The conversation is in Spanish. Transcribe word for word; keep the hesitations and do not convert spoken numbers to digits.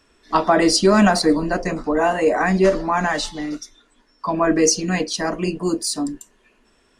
Apareció en la segunda temporada de Anger Management como el vecino de Charlie Goodson.